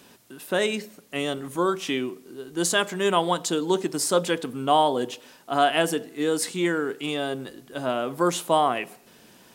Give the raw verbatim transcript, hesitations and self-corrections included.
faith and virtue. This afternoon I want to look at the subject of knowledge uh, as it is here in uh, verse five.